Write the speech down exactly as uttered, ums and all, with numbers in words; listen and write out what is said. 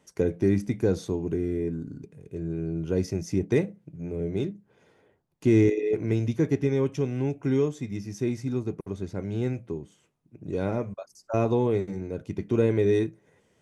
características sobre el, el Ryzen siete nueve mil, que me indica que tiene ocho núcleos y dieciséis hilos de procesamientos, ya basado en arquitectura A M D